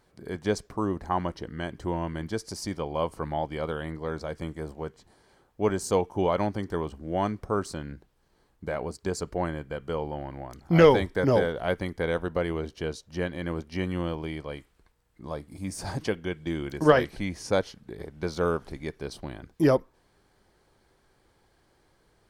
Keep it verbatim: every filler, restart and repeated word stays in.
it just proved how much it meant to him. And just to see the love from all the other anglers, I think is what, what is so cool. I don't think there was one person that was disappointed that Bill Lowen won. No, I think that, no. that I think that everybody was just gen, and it was genuinely like, like he's such a good dude. It's right. Like he such deserved to get this win. Yep.